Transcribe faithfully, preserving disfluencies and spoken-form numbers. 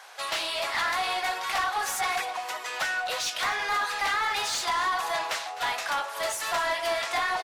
Wie in einem Karussell. Ich kann noch gar nicht schlafen, mein Kopf ist voll Gedanken.